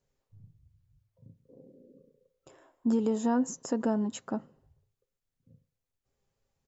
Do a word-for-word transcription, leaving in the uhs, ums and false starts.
дилижанс цыганочка